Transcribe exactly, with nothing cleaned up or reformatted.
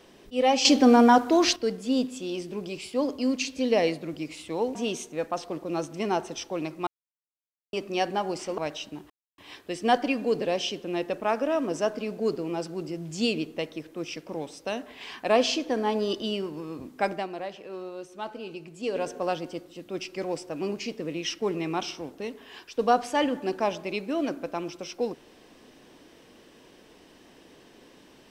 И рассчитано на то, что дети из других сел и учителя из других сел, действия, поскольку у нас двенадцать школьных магазинов, нет ни одного селовачина. То есть на три года рассчитана эта программа, за три года у нас будет девять таких точек роста. Рассчитаны они, и когда мы смотрели, где расположить эти точки роста, мы учитывали и школьные маршруты, чтобы абсолютно каждый ребенок, потому что школа